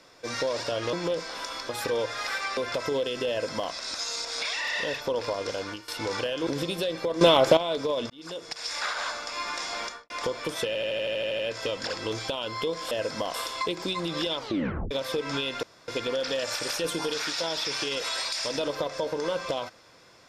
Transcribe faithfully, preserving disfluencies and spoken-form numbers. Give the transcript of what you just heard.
un porta il nostro lottatore d'erba. Eccolo qua, grandissimo Brelu. Utilizza incornata Goldin. otto sette, vabbè, non tanto. Erba. E quindi via l'assorbimento, che dovrebbe essere sia super efficace che mandarlo K O con un attacco.